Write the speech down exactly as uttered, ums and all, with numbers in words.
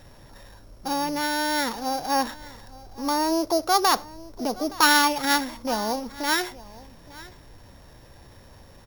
เออนะเออเออมึงกูก็แบบเดี๋ยวกูไปอ่ะเดี๋ยวนะ